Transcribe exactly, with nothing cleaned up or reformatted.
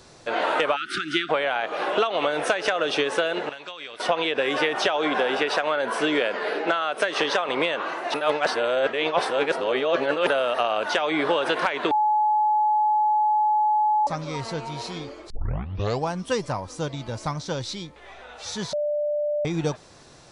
也把它串接回来，让我们在校的学生能够有创业的一些教育的一些相关的资源。那在学校里面，那十二零十二个左右很多的呃教育或者是态度。商业设计系，台湾最早设立的商社系，是培育的